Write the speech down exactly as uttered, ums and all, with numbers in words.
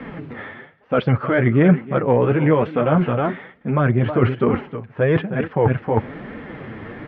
Þar sem hvergi var óður ljósara en margir þurftu. Þeir er fólk.